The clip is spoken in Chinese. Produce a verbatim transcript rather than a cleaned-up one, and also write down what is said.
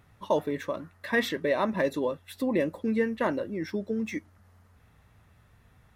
号飞船开始被安排作苏联空间站的运输工具。